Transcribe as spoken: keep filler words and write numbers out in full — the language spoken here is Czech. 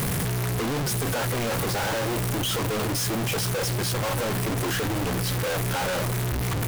Vidím jste také jako zahradník působil i syn české spisovatelky Duševní Německé Karel.